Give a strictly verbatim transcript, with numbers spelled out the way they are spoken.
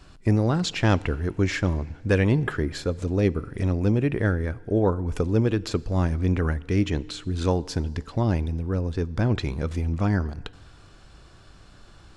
In the last chapter, it was shown that an increase of the labor in a limited area or with a limited supply of indirect agents results in a decline in the relative bounty of the environment.